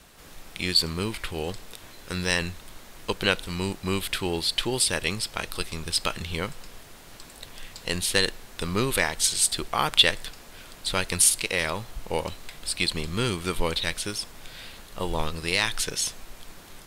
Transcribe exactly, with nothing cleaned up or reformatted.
use the Move tool, and then open up the Move, Move Tools tool settings by clicking this button here, and set it, the Move axis to Object, so I can scale, or excuse me, move the vortexes along the axis.